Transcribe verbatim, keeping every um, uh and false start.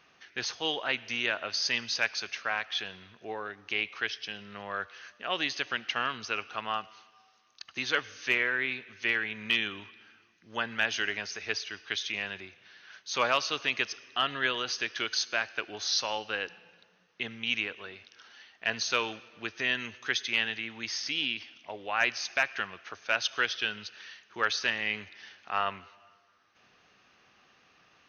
This whole idea of same-sex attraction or gay Christian or you know, all these different terms that have come up, these are very, very new when measured against the history of Christianity. So I also think it's unrealistic to expect that we'll solve it immediately. And so within Christianity, we see a wide spectrum of professed Christians who are saying, um,